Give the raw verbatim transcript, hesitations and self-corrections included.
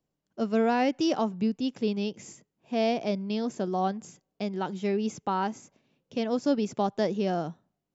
a variety of beauty clinics hair and nail salons and luxury spas can also be spotted here